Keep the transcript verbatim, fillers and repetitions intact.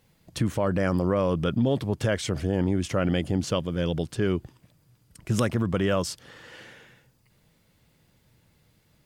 too far down the road, but multiple texts from him. He was trying to make himself available too, because like everybody else,